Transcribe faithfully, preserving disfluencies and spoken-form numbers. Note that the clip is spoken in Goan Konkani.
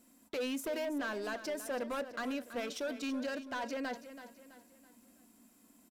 टेयसेरे नाल्लाचें सरबत आनी फ्रेशो जिंजर ताजें नाशिल्ले.